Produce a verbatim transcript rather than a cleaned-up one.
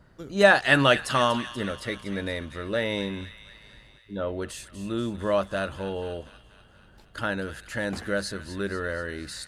Yeah, and like Tom, you know, taking the name Verlaine, you know, which Lou brought that whole kind of transgressive literary